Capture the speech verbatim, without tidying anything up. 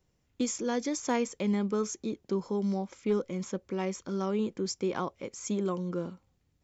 its larger size enables IT to hold more fuel and supplies allowing IT to stay out at sea longer